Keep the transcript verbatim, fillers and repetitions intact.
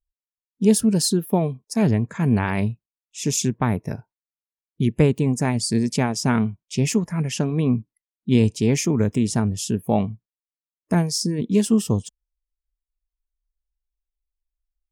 耶稣的侍奉在人看来是失败的，已被钉在十字架上结束他的生命，也结束了地上的侍奉。但是耶稣所